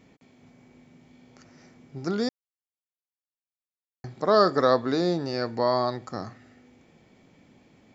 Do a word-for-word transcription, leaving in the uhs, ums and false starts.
длинные про ограбление банка